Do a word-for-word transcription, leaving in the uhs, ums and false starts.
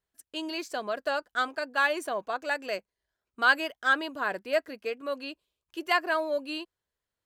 English समर्थक आमकां गाळी संवपाक लागले, मागीर आमी भारतीय क्रिकेट मोगी कित्याक रावूं ओगी?